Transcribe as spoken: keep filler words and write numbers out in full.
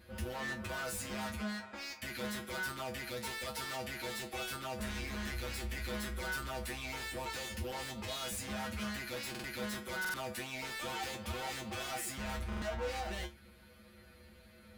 O homem baseado. Pica de quatro não, pica de quatro não, pica de quatro não, pica de pica de quatro não, vem enquanto eu tô no baseado. Pica de pica de quatro não, vem enquanto eu tô no baseado.